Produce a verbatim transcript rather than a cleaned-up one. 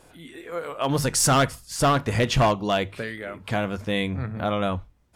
almost like Sonic Sonic the Hedgehog like there you go. kind of a thing. Mm-hmm. I don't know.